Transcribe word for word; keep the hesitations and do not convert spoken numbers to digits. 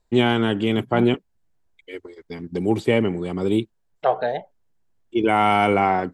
aquí en España, eh, pues, de, de Murcia, y me mudé a Madrid. Ok. Y la, la